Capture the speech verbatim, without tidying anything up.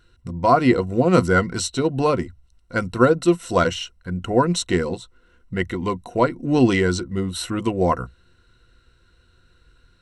The body of one of them is still bloody, and threads of flesh and torn scales make it look quite woolly as it moves through the water.